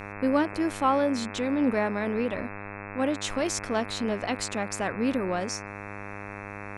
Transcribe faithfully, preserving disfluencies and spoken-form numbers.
We went through Follen's German grammar and Reader. What a choice collection of extracts that Reader was.